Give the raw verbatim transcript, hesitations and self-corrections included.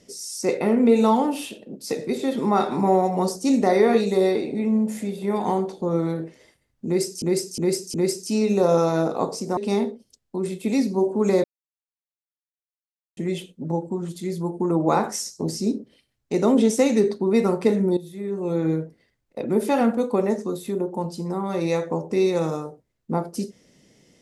C'est un mélange, c'est plus moi- mon, mon style d'ailleurs, il est une fusion entre euh, le style, le style, le style, le style euh, occidental, où j'utilise beaucoup les, j'utilise beaucoup, j'utilise beaucoup le wax aussi. Et donc, j'essaye de trouver dans quelle mesure euh, me faire un peu connaître sur le continent et apporter euh, ma petite